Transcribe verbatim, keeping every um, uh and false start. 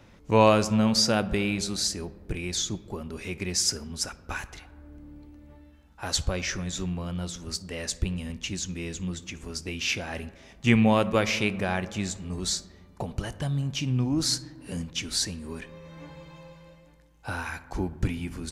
Vós não sabeis o seu preço quando regressamos à pátria. As paixões humanas vos despem antes mesmo de vos deixarem, de modo a chegardes nus, completamente nus ante o Senhor. Ah, cobri-vos